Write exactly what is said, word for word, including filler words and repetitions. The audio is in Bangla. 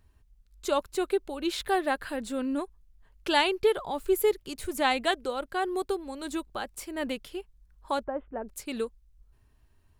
চকচকে পরিষ্কার রাখার জন্য ক্লায়েন্টের অফিসের কিছু জায়গা দরকার মতো মনোযোগ পাচ্ছে না দেখে হতাশ লাগছিল।